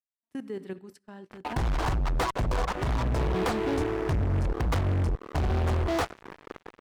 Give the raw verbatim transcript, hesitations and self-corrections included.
Atât de drăguț ca altă dată.